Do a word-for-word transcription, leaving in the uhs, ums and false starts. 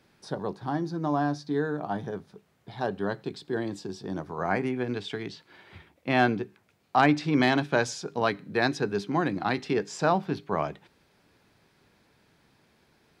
several times in the last year. I have had direct experiences in a variety of industries. And I T manifests, like Dan said this morning, I T itself is broad.